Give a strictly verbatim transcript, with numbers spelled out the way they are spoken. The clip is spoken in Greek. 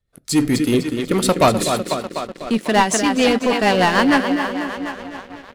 τζι πι τι και μας απάντησε. Η φράση «βλέπω καλά»